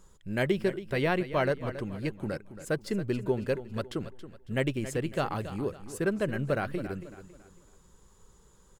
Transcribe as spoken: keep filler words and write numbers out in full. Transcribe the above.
நடிகர், தயாரிப்பாளர் மற்றும் இயக்குனர் சச்சின் பில்கோங்கர் மற்றும் நடிகை சரிகா ஆகியோர் சிறந்த நண்பராக இருந்தனர்.